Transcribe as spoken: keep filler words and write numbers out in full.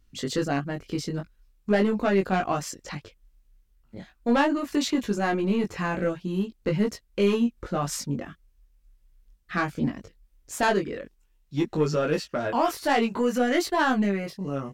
میشه چه زحمتی کشیدم، ولی اون کار یه کار آسه تک. اون بعد گفتش که تو زمینه طراحی بهت A پلاس میدم. حرفی نده. صد رو گرفت. یه گزارش بعد. آفرین گزارش برام نوشت.